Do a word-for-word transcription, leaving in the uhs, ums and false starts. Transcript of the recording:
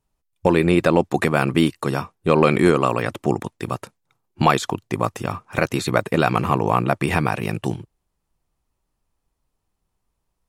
Oli niitä loppukevään viikkoja, jolloin yölaulajat pulputtivat, maiskuttivat ja rätisivät elämän haluaan läpi hämärien tuntua.